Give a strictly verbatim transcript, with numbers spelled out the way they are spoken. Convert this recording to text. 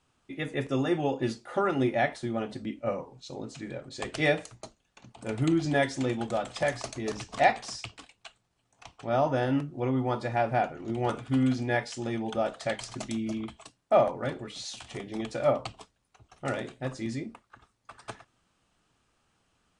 if, if the label is currently X, we want it to be O. So let's do that. We say if the who's next label.text is X, well then what do we want to have happen? We want who's next label.text to be O, right? We're changing it to O. All right, that's easy.